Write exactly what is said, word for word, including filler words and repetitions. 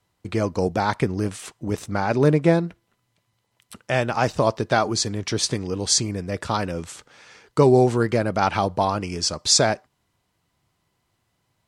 Miguel go back and live with Madeline again. And I thought that that was an interesting little scene, and they kind of go over again about how Bonnie is upset.